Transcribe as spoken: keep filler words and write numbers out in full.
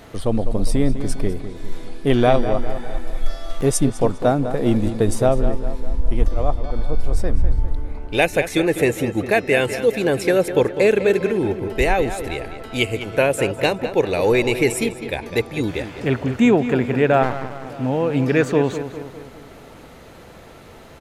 Somos conscientes que el agua es importante e indispensable en el trabajo que nosotros hacemos. Las acciones en Cincucate han sido financiadas por Hermer Group de Austria y ejecutadas en campo por la O N G Cívica de Piura. El cultivo que le genera, ¿no?, ingresos